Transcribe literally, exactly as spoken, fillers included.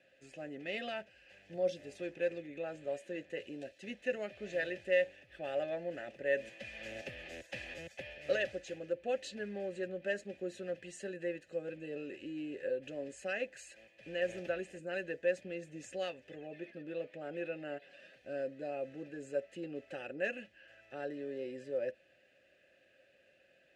Za slanje maila možete svoj predlog i glas da ostavite i na Twitteru ako želite. Hvala vam unapred. Lepo ćemo da počnemo uz jednu pesmu koju su napisali David Coverdale i John Sykes. Ne znam da li ste znali da je pesma Is This Love prvobitno bila planirana da bude za Tinu Turner, ali ju je izveo